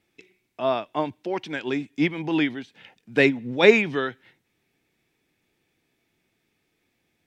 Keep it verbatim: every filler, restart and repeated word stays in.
uh, unfortunately, even believers, they waver